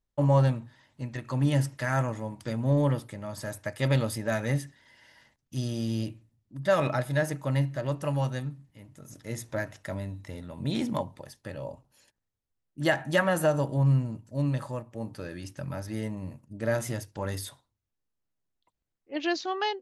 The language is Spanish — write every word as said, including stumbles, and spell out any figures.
módem, entre comillas, caro, rompemuros, que no sé hasta qué velocidades. Y claro, al final se conecta al otro módem, entonces es prácticamente lo mismo, pues, pero ya, ya me has dado un, un mejor punto de vista, más bien, gracias por eso. En resumen,